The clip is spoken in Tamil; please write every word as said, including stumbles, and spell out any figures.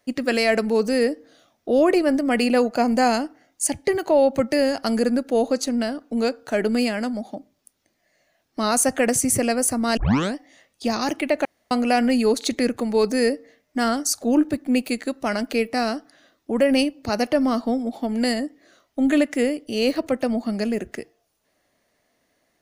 வீட்டு விளையாடும்போது ஓடி வந்து மடியில் உட்காந்தா சட்டுன்னு கோவப்பட்டு அங்கிருந்து போக சொன்ன உங்கள் கடுமையான முகம். மாத கடைசி செலவை சமாளி யார்கிட்ட கட்டுவாங்களான்னு யோசிச்சுட்டு இருக்கும்போது நான் ஸ்கூல் பிக்னிக்கு பணம் கேட்டால் உடனே பதட்டமாகும் முகம்னு உங்களுக்கு ஏகப்பட்ட முகங்கள் இருக்குது.